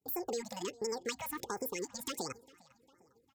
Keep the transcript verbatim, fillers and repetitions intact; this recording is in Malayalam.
ഉപയോഗിക്കുന്നതിന് നിങ്ങൾ മൈക്രോസോഫ്റ്റ് ഓഫീസ് വാങ്ങി ഇൻസ്റ്റാൾ ചെയ്യണം.